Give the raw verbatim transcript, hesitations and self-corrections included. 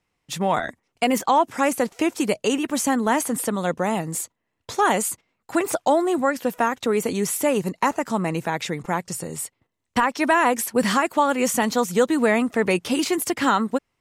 more. And is all priced at fifty to eighty percent less than similar brands. Plus, Quince only works with factories that use safe and ethical manufacturing practices. Pack your bags with high-quality essentials you'll be wearing for vacations to come with